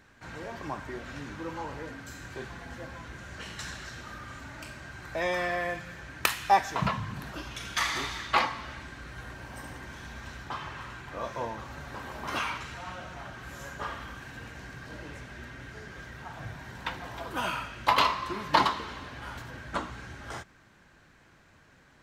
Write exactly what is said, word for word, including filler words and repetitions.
Put them over here. And action. Uh-oh. Too deep.